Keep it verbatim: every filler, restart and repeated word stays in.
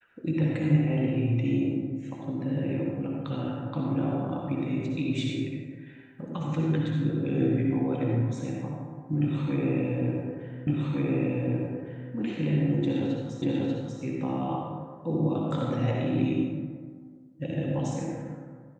إذا كان على يدي فقد يُغلق قبل بداية أي شيء. الأفضل أن تبدأ ب بموارد بسيطة من خ من خ من خلال منتجات بسيطة أو قرض عائلي آآ بسيط.